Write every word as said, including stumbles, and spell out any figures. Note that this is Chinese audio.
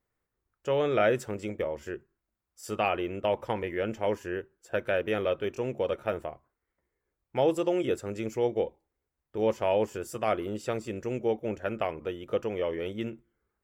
周恩来曾经表示，斯大林到抗美援朝时才改变了对中国的看法。毛泽东也曾经说过，多少使斯大林相信中国共产党的一个重要原因，